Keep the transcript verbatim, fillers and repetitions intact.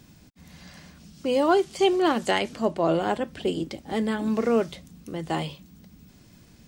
Mi oedd teimladau pobl ar y pryd yn amrwd, meddai.